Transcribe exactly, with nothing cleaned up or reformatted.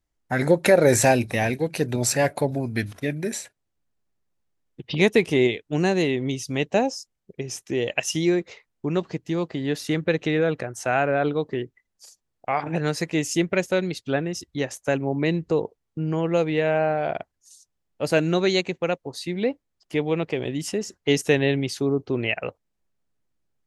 Algo que resalte, algo que no sea común, ¿me entiendes? Fíjate que una de mis metas, este, así un objetivo que yo siempre he querido alcanzar, algo que, ah, no sé, que siempre ha estado en mis planes y hasta el momento no lo había, o sea, no veía que fuera posible. Qué bueno que me dices, es tener mi Suru tuneado.